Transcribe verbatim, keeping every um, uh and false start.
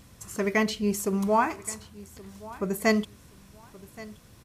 So we're going to use some white for the centre.